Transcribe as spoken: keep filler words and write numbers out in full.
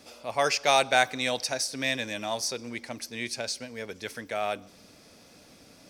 a harsh God back in the Old Testament, and then all of a sudden we come to the New Testament, we have a different God.